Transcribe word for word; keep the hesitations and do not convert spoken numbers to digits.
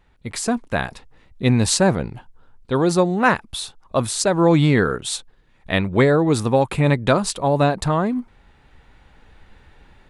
except that, in the seven, there was a lapse of several years. And where was the volcanic dust all that time?